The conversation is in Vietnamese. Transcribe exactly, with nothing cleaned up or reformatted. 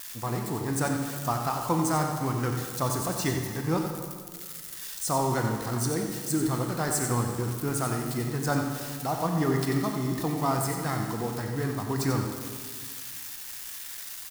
và lãnh của nhân dân và tạo không gian, nguồn lực cho sự phát triển của đất nước. Sau gần một tháng rưỡi, dự thảo luật đất đai sửa đổi được đưa ra lấy ý kiến nhân dân, đã có nhiều ý kiến góp ý thông qua diễn đàn của Bộ Tài nguyên và Môi trường.